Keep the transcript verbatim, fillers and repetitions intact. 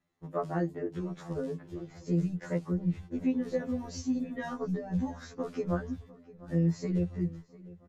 pas mal d'autres euh, séries très connues. Et puis nous avons aussi une heure de bourse Pokémon. Euh, c'est le,